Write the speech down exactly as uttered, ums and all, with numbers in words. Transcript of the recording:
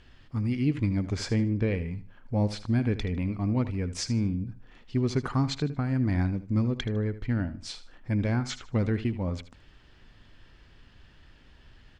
On the evening of the same day, whilst meditating on what he had seen, he was accosted by a man of military appearance, and asked whether he was.